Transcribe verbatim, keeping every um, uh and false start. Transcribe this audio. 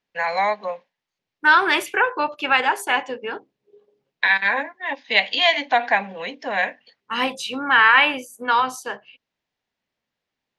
logo? Não, nem se preocupe, que vai dar certo, viu? Ah, minha filha. E ele toca muito, é? Ai, demais! Nossa.